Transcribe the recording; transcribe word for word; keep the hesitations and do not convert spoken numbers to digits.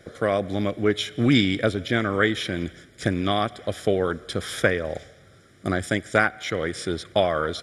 problem at which we, as a generation, cannot afford to fail. And I think that choice is ours.